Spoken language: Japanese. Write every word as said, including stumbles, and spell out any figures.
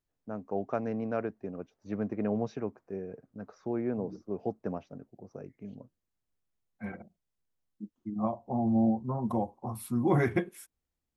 なんかお金になるっていうのがちょっと自分的に面白くて、なんかそういうのをすごい掘ってましたね、ここ最近は。えー、いや、あの、なんか、あすごい